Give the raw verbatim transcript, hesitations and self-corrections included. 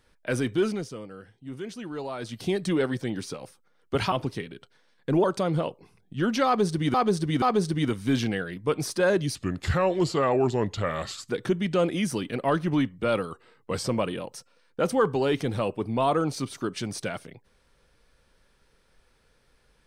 As a business owner, you eventually realize you can't do everything yourself, but how complicated and what part-time help. Your job is to be the job is to be the job is to be the visionary, but instead you spend countless hours on tasks that could be done easily and arguably better by somebody else. That's where Belay can help with modern subscription staffing.